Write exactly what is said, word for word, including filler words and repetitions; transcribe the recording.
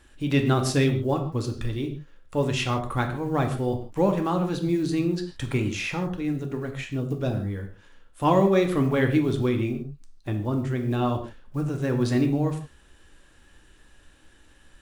He did not say what was a pity, for the sharp crack of a rifle brought him out of his musings to gaze sharply in the direction of the barrier, far away from where he was waiting, and wondering now whether there was any more